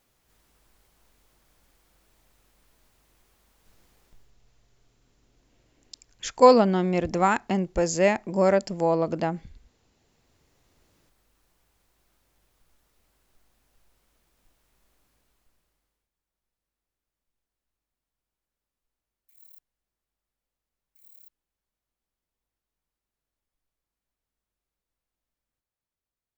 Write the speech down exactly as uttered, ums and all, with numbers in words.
школа номер два нпз город вологда